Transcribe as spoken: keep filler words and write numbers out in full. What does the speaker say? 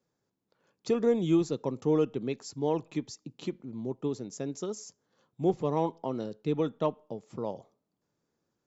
Children use a controller to make small cubes equipped with motors and sensors move around on a tabletop or floor.